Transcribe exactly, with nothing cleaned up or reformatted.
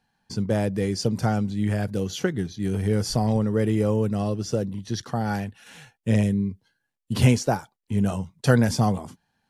some bad days, sometimes you have those triggers. You'll hear a song on the radio and all of a sudden you're just crying and you can't stop, you know, turn that song off.